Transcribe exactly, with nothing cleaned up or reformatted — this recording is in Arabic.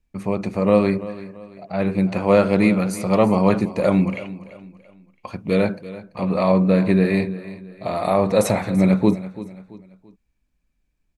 في وقت فراغي، عارف انت هواية غريبة هتستغربها، هواية التأمل. واخد بالك؟ أقعد أقعد بقى كده إيه، أقعد أسرح في الملكوت.